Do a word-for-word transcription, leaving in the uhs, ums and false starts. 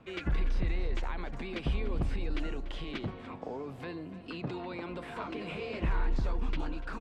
Big picture is, I might be a hero to your little kid, or a villain. Either way, I'm the fucking head honcho. Money